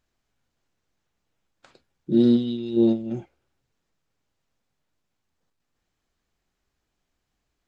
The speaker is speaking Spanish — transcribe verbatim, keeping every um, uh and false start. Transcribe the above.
Y